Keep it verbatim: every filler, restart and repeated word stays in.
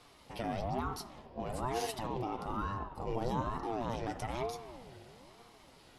Correct. Il faut juste un peu pour moyen et matériel.